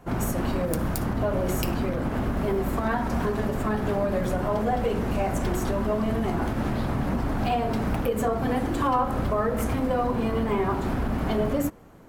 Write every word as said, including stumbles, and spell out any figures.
Secure, totally secure. In the front, under the front door, there's a hole that big. Cats can still go in and out. And it's open at the top. Birds can go in and out. And at this